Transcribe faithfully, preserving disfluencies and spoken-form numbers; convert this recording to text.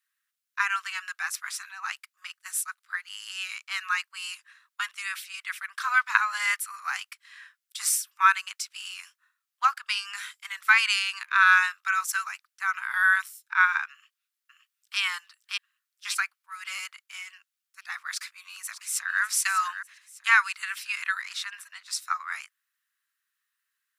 I don't think I'm the best person to like make this look pretty. And like we went through a few different color palettes of like just wanting it to be welcoming and inviting, um, but also like down to earth, um, and it just like rooted in the diverse communities that we serve. So yeah, we did a few iterations and it just felt right.